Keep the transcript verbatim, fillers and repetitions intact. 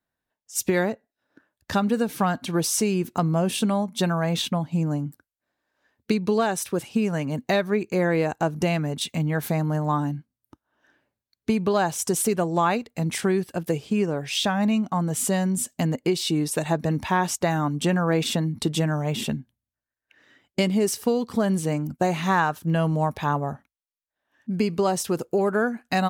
Spirit, come to the front to receive emotional generational healing. Be blessed with healing in every area of damage in your family line. Be blessed to see the light and truth of the healer shining on the sins and the issues that have been passed down generation to generation. In His full cleansing, they have no more power. Be blessed with order and